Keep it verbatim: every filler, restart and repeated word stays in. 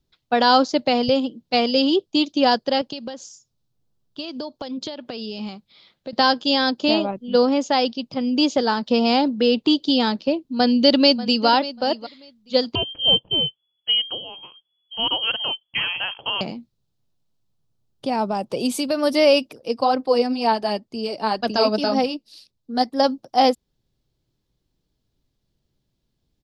पड़ाव से पहले ही पहले ही तीर्थ यात्रा के बस के दो पंचर पहिए हैं। पिता की क्या आंखें बात है। लोहे साई की ठंडी सलाखें हैं, बेटी की आंखें मंदिर में दीवार पर जलती है। क्या बात है। इसी पे मुझे एक एक और पोयम याद आती है आती है बताओ कि बताओ। भाई मतलब